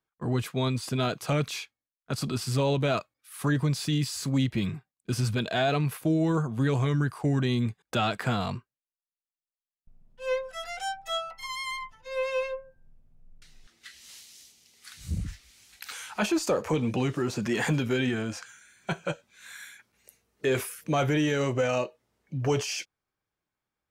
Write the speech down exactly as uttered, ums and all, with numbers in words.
or which ones to not touch. That's what this is all about. Frequency sweeping. This has been Adam for real home recording dot com. I should start putting bloopers at the end of videos. If my video about which